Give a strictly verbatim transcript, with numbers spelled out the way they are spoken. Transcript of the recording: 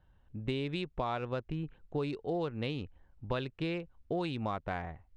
देवी पार्वती कोई होर नेईं बल्के होई माता ऐ।